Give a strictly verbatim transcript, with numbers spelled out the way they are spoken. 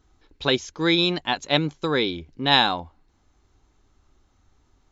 Play Screen at M three now.